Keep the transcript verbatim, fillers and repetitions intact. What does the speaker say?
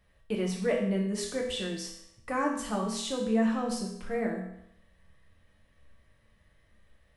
It is written in the Scriptures, God's house shall be a house of prayer.